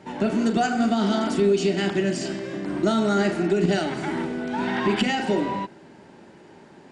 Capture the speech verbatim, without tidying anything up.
But from the bottom of our hearts, we wish you happiness, long life and good health. Be careful.